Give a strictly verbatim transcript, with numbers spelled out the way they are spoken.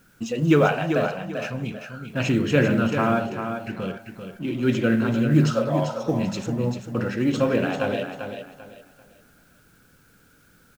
一些意外来带走你的生命。但是有些人呢，他他这个这个有有几个人他能预测到后面几分钟，或者是预测未来大概大概。